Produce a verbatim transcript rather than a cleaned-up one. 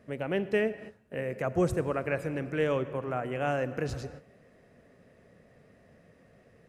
económicamente, eh, que apueste por la creación de empleo y por la llegada de empresas